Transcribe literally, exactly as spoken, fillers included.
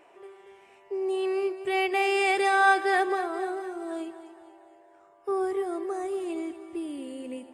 നിൻ പ്രണയരാഗമായി ഒരു മയിൽ പീലി